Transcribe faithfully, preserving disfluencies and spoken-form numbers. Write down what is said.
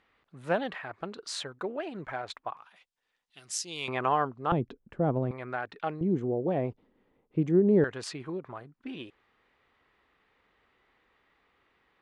Then it happened Sir Gawain passed by, and seeing an armed knight traveling in that unusual way, he drew near to see who it might be.